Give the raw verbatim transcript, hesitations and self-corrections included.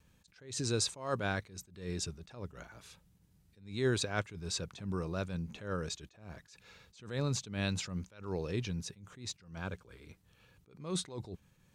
traces as far back as the days of the telegraph. In the years after the September eleventh terrorist attacks, surveillance demands from federal agents increased dramatically, but most local